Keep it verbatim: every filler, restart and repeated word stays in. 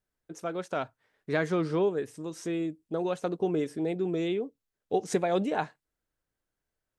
você vai gostar. Já JoJo, velho, se você não gostar do começo e nem do meio, ou você vai odiar.